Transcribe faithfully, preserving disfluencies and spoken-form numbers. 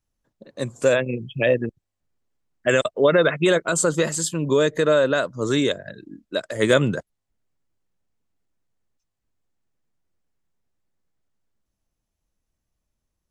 انت يعني مش عارف. انا وانا بحكي لك اصلا في احساس من جوايا كده، لا فظيع. لا هي جامده.